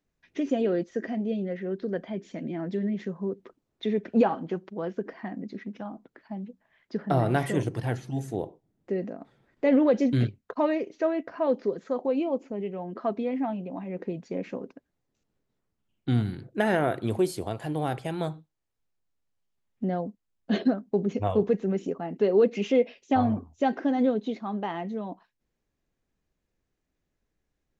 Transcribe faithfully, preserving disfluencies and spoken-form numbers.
之前有一次看电影的时候坐的太前面了，就那时候就是仰着脖子看的，就是这样看着就很啊，难那确实受。不太舒服。对的，但如果这嗯，稍微稍微靠左侧或右侧这种靠边上一点，我还是可以接受的。嗯，那你会喜欢看动画片吗？No，我不喜我不哦，怎么喜欢。对，我只是像啊，像柯南这种剧场版啊这种